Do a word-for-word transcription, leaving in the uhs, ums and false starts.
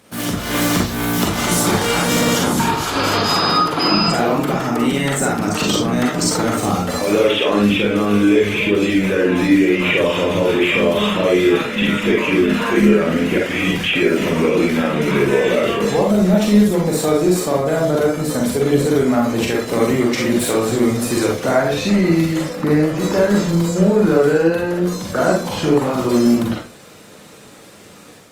سلام به همه زحمتکشان اسکار فردا. حالاش آنچنان له شدیم در زیر این شاخه‌های شاخهای تیک-تکی بگرامه که هیچی از اون راهی نمیده باور. والا من که یه جمله سازی ساده هم بلد نیستم، سه برسه به مملکتداری و کلید سازی و این چیزا. فرشی بنزی درش مور داره، بد شد